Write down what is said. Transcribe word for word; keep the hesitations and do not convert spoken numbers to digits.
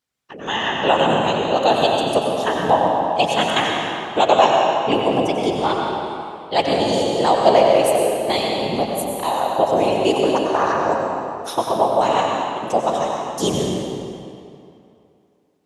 ถัดมาเราเดินไปแล้วก็เห็นจิ้งจกขาบอดไอ้ขาหักแล้วก็แบบนึกว่ามันจะกินมันและทีนี้เราก็เลยไปในเหมือนพวกคอมมูนิตี้คนรักปลาเขาก็บอกว่าจิ้งจกอะค่ะกิน